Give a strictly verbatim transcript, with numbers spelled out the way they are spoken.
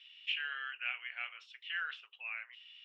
sure that we have a secure supply. I mean,